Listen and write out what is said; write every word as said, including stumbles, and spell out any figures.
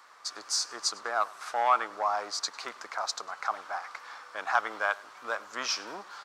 It's, it's about finding ways to keep the customer coming back and having that, that vision